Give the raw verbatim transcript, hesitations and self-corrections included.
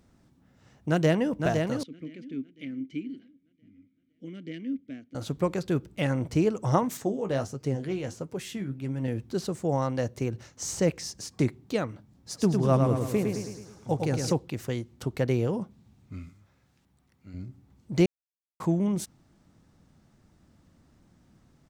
När den är uppäten så plockas det upp en till. Och när den är uppäten så plockas det upp en till. Och han får det alltså till en resa på tjugo minuter, så får han det till sex stycken stora, stora muffins och, och en sockerfri Trocadero. Mm. Mm. Det är en